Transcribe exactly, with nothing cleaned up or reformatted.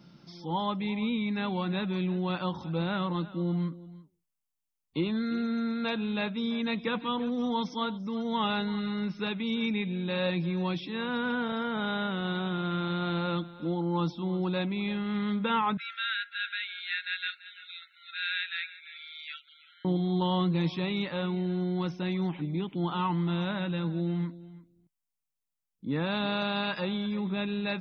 الصابرين ونبلو أخباركم إن الذين كفروا وصدوا عن سبيل الله وشاقوا الرسول من بعد ما تبين لهم الهدى لن يضروا الله شيئا وسيحبط أعمالهم يا أيها الذين